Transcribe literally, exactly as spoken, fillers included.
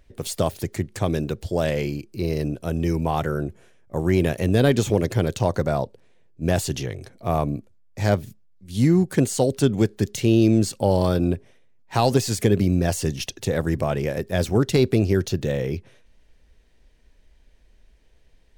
of stuff that could come into play in a new modern arena. And then I just want to kind of talk about messaging. Um, have you consulted with the teams on how this is going to be messaged to everybody? As we're taping here today,